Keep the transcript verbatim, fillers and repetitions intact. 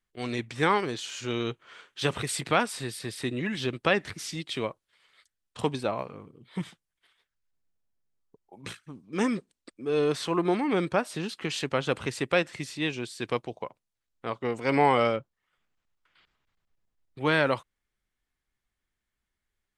On est bien, mais je j'apprécie pas, c'est c'est c'est nul, j'aime pas être ici, tu vois. Trop bizarre. euh. Pff, Même euh, sur le moment, même pas, c'est juste que je sais pas, j'appréciais pas être ici et je sais pas pourquoi. Alors que vraiment, euh, ouais, alors